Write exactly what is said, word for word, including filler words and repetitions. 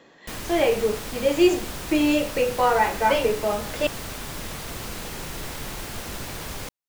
So that you do, there's this big paper, right, graph paper.